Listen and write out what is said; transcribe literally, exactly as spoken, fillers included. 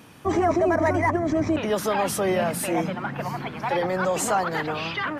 Yo solo soy así. Tremendo sano, ¿no?